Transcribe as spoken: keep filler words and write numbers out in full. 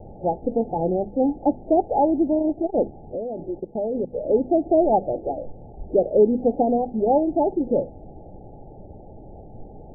flexible financing, accept eligible insurance, and you can pay with the H S A F S A. Get eighty percent off your entire kit.